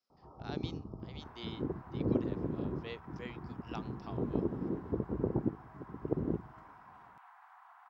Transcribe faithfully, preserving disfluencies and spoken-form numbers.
I mean, I mean they they could have a very very good lung power.